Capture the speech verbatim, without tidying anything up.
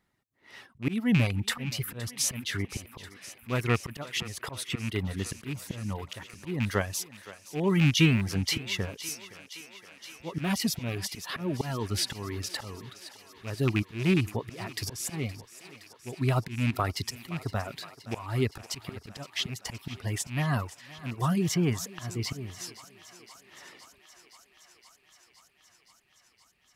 We remain twenty-first century people, whether a production is costumed in Elizabethan or Jacobean dress, or in jeans and t-shirts. What matters most is how well the story is told, whether we believe what the actors are saying, what we are being invited to think about, why a particular production is taking place now, and why it is as it is.